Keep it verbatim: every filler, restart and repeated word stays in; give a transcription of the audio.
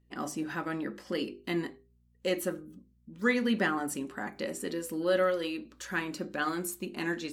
else you have on your plate. And it's a really balancing practice. It is literally trying to balance the energies